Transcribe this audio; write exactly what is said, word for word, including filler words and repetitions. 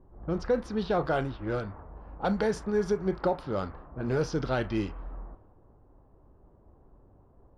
Sonst kannst du mich auch gar nicht hören. Am besten ist es mit Kopfhörern, dann hörst du drei D.